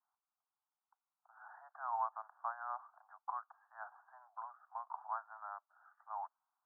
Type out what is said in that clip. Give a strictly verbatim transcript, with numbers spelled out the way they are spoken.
The heater was on fire and you could see a thin blue smoke rising up slowly.